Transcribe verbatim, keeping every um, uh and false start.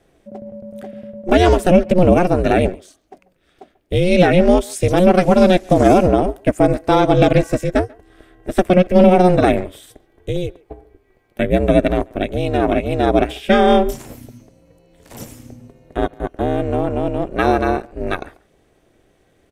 Vayamos al último lugar donde la vimos. Y la vimos, si mal no recuerdo, en el comedor, ¿no? Que fue donde estaba con la princesita. Ese fue el último lugar donde la vimos. Y estoy viendo que tenemos por aquí, nada por aquí, nada por allá. Ah, ah, ah, no, no, no, nada, nada, nada.